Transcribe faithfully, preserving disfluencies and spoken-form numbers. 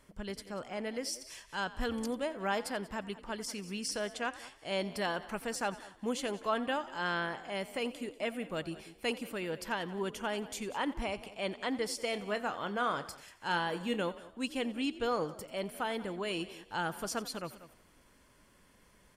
political analyst, uh, Pearl Ncube, writer and public policy researcher, and uh, Professor Musha Nkondo. Uh, uh, thank you, everybody. Thank you for your time. We were trying to unpack and understand whether or not, uh, you know, we can rebuild and find a way uh, for some sort of